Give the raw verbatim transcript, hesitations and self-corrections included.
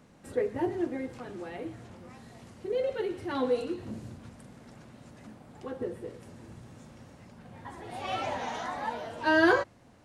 Straight that in a very fun way. Can anybody tell me what this is? A potato. Uh,